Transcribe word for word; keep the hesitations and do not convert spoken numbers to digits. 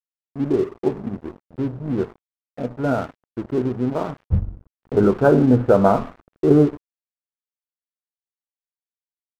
il est obligé de dire en plein ce que je dirai, Elokai Neshama, et